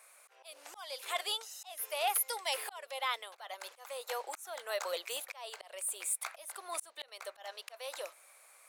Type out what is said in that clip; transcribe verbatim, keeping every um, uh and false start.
En Mole El Jardín, este es tu mejor verano. Para mi cabello, uso el nuevo Elvive Caída Resist. Es como un suplemento para mi cabello.